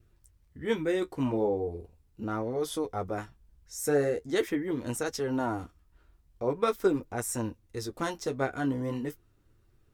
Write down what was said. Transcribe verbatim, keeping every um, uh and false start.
Wim be kumo na also aba. Se yehwe wim nsakire na oba fam asen esukwancheba anwin